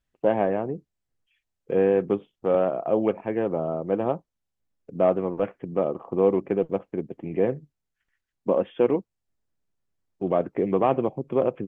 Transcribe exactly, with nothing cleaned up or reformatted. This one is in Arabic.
فيها يعني. آه، بص، فأول حاجة بعملها بعد ما بغسل بقى الخضار وكده، بغسل الباذنجان، بقشره. وبعد كده بعد ما احطه بقى في